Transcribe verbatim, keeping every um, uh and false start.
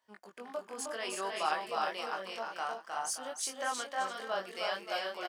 ಕುಟುಂಬಕ್ಕೋಸ್ಕರ ಇರೋ ಬಾಳ್ಗೆ ಮನೆ ಅಕ್ಕಪಕ್ಕ ಸುರಕ್ಷಿತ ಮತ್ತೆ ಭದ್ರವಾಗಿದೆ ಅಂತ